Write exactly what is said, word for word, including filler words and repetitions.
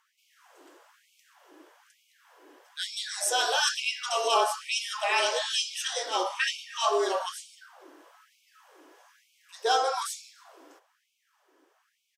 الإنسان لا يدري من الله سبحانه وتعالى إلا بشيء أوحاه الله إلى الرسول كتابا وسنة.